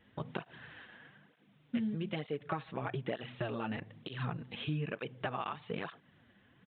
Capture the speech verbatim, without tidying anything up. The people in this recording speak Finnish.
Mutta mm. miten siitä kasvaa itselle sellainen ihan hirvittävä asia,